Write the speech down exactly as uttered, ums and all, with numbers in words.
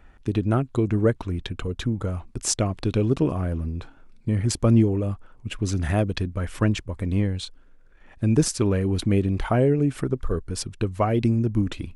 They did not go directly to Tortuga, but stopped at a little island near Hispaniola, which was inhabited by French buccaneers, and this delay was made entirely for the purpose of dividing the booty.